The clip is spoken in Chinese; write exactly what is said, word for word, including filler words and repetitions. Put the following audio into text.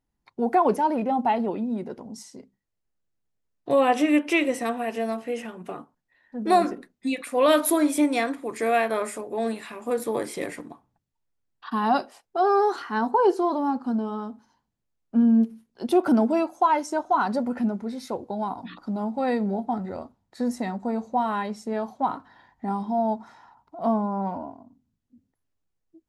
我干我家里一定要摆有意义的东西。哇，这个这个想法真的非常棒。那是的，就你除了做一些粘土之外的手工，你还会做一些什么？还嗯还会做的话，可能嗯就可能会画一些画，这不可能不是手工啊，可能会模仿着之前会画一些画，然后嗯